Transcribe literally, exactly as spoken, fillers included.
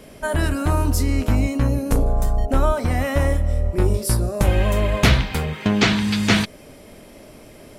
나를 움직이는 너의 미소